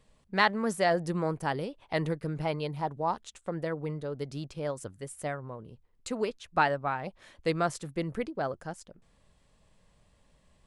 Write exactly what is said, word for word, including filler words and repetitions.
Mademoiselle de Montalais and her companion had watched from their window the details of this ceremony, to which, by the by, they must have been pretty well accustomed.